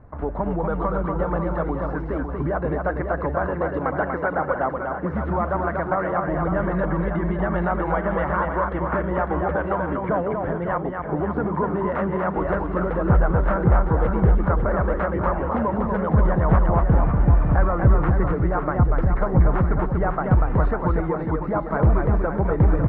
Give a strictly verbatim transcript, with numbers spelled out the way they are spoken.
Come woman, economy, Yamani, Tabu, we are the Takatako, Badanet, Madakasa, is it to Adam like a variable, Yaman, Yaman, Yaman, Yaman, hard rocking, Pemiabo, Yaman, John, Pemiabo, who wants to go near and Yabo, just follow the ladder, Masania, so many you can fire, make a Mamu, Kumamutan, Error, we say, we are by, because we are supposed to be by, for sure, we are by, we are by,